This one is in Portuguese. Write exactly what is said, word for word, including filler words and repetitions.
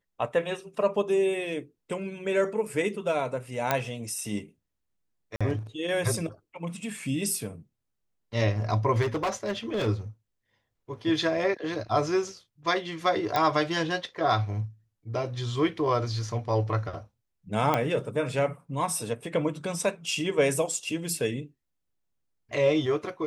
Até mesmo para poder ter um melhor proveito da, da viagem em si. Porque senão fica muito difícil. É, aproveita bastante mesmo. Porque já é, já- às vezes vai de vai, ah, vai viajar de carro. Dá dezoito horas de São Paulo para cá. Não, aí, ó, tá vendo? Já, nossa, já fica muito cansativo, é exaustivo isso aí. É, e outra coisa